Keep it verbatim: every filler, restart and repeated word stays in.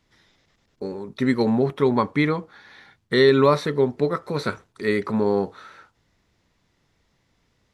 un típico monstruo, un vampiro, él lo hace con pocas cosas, eh, como